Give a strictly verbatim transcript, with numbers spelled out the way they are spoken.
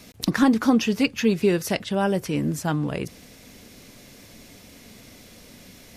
a kind of contradictory view of sexuality in some ways.